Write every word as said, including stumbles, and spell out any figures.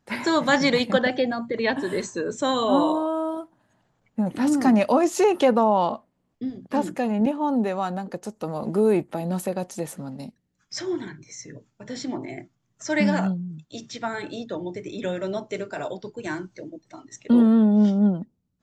そう、バジルいっこだけ乗ってるやつです。そう。ああ、でも確かうん。に美味しいけど、うんうん。確かに日本ではなんかちょっともう具いっぱい乗せがちですもんね。そうなんですよ。私もね、それがうん一番いいと思ってて、いろいろ乗ってるからお得やんって思ってたんですけど、うんうんうんうんうん。